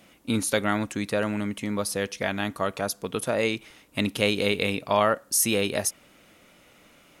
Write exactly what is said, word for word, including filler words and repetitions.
اینستاگرام و توییترمون رو میتونین با سرچ کردن کارکست با دو تا A، یعنی K A A R C A S